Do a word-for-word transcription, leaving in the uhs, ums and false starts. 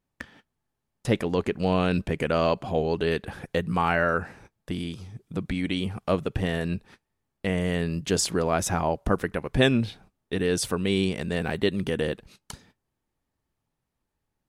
take a look at one, pick it up, hold it, admire the the beauty of the pen, and just realize how perfect of a pen it is for me. And then I didn't get it.